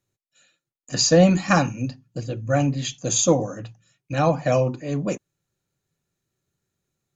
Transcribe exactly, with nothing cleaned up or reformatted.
The same hand that had brandished the sword now held a whip.